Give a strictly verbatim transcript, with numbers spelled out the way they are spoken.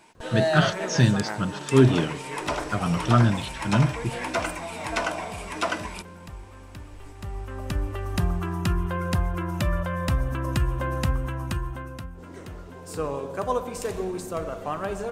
Mit achtzehn ist man volljährig, aber noch lange nicht vernünftig. So a couple of weeks ago we started a fundraiser.